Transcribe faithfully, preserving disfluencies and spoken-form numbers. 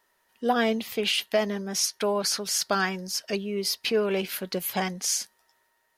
Lionfish venomous dorsal spines are used purely for defense.